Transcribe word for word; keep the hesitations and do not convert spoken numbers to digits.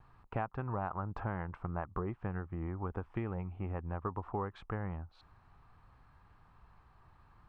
Captain Rattlin turned from that brief interview with a feeling he had never before experienced.